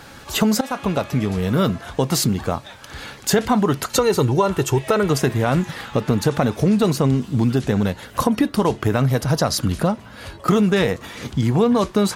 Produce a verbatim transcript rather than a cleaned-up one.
형사사건 같은 경우에는 어떻습니까? 재판부를 특정해서 누구한테 줬다는 것에 대한 어떤 재판의 공정성 문제 때문에 컴퓨터로 배당하지 않습니까? 그런데 이번 어떤